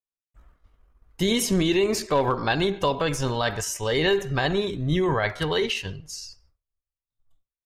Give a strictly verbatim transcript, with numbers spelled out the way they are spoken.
These meetings covered many topics and legislated many new regulations.